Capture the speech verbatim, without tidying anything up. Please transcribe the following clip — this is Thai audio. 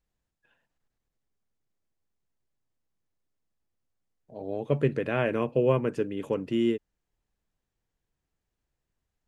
อ๋อก็เป็นไปได้เนาะเพราะว่ามันจะมีคนที่